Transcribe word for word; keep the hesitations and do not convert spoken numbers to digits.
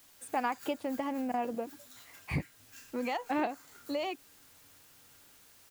بس انا عكيت في امتحان النهارده. بجد؟ اه. ليه؟